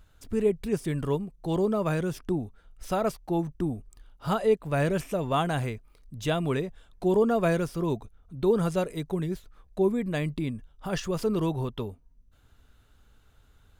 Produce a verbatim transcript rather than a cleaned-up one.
Respiratory syndrome coronavirus to SARS CoV to हा एक व्हायरसचा वाण आहे ज्यामुळे कोरोनाव्हायरस रोग दोन हजार एकोणीस कोविड नाईन्टीन हा श्वसन रोग होतो.